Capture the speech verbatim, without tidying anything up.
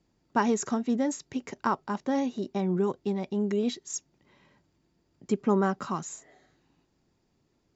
but his confidence picked up after he enrolled in an English diploma course